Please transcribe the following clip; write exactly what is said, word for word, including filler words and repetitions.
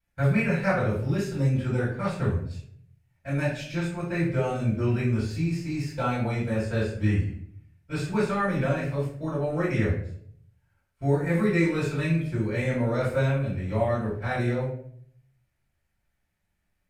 have made a habit of listening to their customers, and that's just what they've done in building the C C Skywave S S B, the Swiss Army knife of portable radios. For everyday listening to A M or F M in the yard or patio,